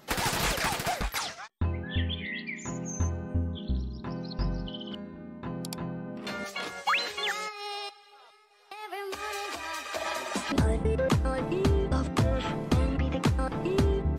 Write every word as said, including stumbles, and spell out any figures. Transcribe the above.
I'll be the